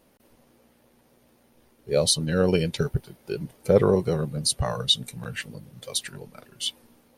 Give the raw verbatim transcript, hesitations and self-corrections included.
They also narrowly interpreted the federal government's powers in commercial and industrial matters.